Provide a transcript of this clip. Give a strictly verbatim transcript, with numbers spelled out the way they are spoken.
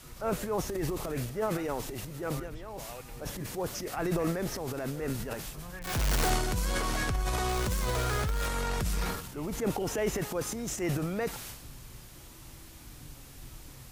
influencer les autres avec bienveillance. Et je dis bien bienveillance parce qu'il faut aller dans le même sens, dans la même direction. Le huitième conseil, cette fois-ci, c'est de mettre